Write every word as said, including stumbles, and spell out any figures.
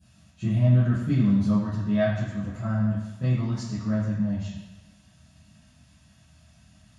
She handed her feelings over to the actress with a kind of fatalistic resignation.